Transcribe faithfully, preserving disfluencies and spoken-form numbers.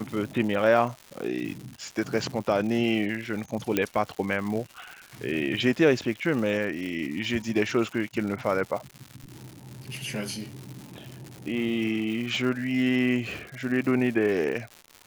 un peu téméraire, c'était très spontané, je ne contrôlais pas trop mes mots. Et j'ai été respectueux, mais j'ai dit des choses que, qu'il ne fallait pas. Qu'est-ce que tu as dit? Et je lui ai, je lui ai donné des,